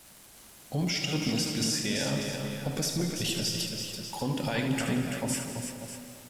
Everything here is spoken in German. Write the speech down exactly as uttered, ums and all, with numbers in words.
Umstritten ist bisher, ob es möglich ist, Grundeigentum auf